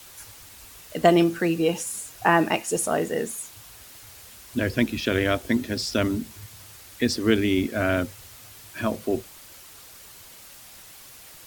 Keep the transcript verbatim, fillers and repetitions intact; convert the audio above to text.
than in previous um, exercises. No, thank you, Shelley. I think it's um, it's a really uh, helpful